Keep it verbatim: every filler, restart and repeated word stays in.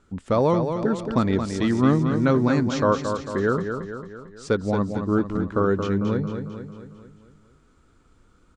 "Fellow, there's plenty of sea room and no land sharks to fear," said one of the group encouragingly.